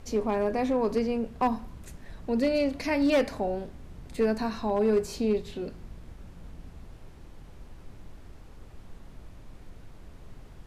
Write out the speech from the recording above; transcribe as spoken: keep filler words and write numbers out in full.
喜欢的。但是我最近哦，我最近看叶童，觉得他好有气质。